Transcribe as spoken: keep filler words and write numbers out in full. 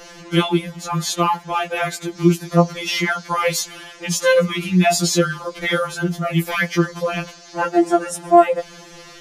billions on stock buybacks to boost the company's share price, instead of making necessary repairs in its manufacturing plant. Up until this point,